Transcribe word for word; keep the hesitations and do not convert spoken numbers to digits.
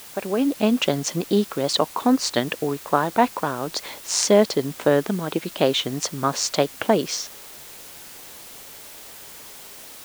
But when entrance and egress are constant or require backgrounds, certain further modifications must take place.